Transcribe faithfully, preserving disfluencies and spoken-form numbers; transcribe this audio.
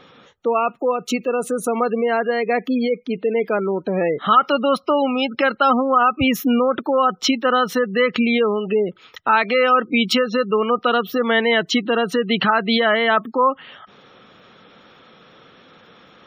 तो आपको अच्छी तरह से समझ में आ जाएगा कि ये कितने का नोट है। हाँ तो दोस्तों, उम्मीद करता हूँ आप इस नोट को अच्छी तरह से देख लिए होंगे। आगे और पीछे से दोनों तरफ से मैंने अच्छी तरह से दिखा दिया है आपको।